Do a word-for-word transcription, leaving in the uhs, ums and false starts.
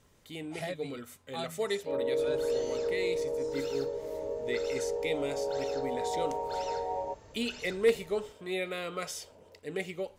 aquí en México como el, el Afores, pero ya sabemos qué es este tipo de esquemas de jubilación. Y en México, mira nada más, en México